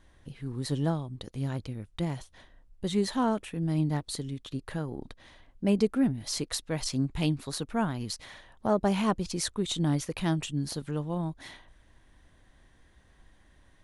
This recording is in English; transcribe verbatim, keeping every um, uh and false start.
who was alarmed at the idea of death, but whose heart remained absolutely cold, made a grimace expressing painful surprise, while by habit he scrutinized the countenance of Laurent.